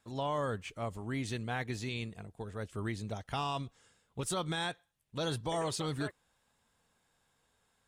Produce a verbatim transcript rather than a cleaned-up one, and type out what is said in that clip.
Large of Reason Magazine and, of course, writes for Reason dot com. What's up, Matt? Let us borrow some of your...